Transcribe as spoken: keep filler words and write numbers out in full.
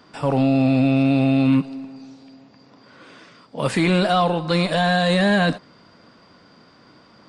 محروم وفي الأرض آيات